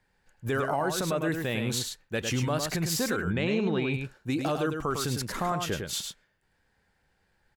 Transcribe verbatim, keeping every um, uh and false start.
There, there are some other things that, that you must consider, namely the other person's conscience.